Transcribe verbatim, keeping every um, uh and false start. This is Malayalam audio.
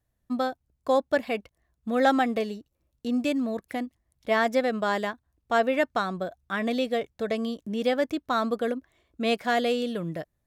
പാമ്പ്, കോപ്പർഹെഡ്, മുളമണ്ഡലി, ഇന്ത്യൻ മൂർഖൻ, രാജവെമ്പാല, പവിഴപ്പാമ്പ്, അണലികൾ തുടങ്ങി നിരവധി പാമ്പുകളും മേഘാലയയിലുണ്ട്.